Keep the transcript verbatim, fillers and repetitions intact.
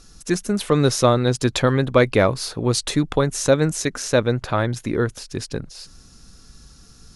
Distance from the Sun as determined by Gauss was two point seven six seven times the Earth's distance.